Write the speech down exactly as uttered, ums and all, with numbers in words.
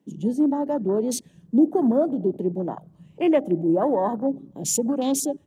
de desembargadores no comando do tribunal. Ele atribui ao órgão a segurança